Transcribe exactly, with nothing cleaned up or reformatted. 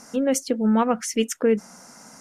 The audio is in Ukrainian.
цінності в умовах світської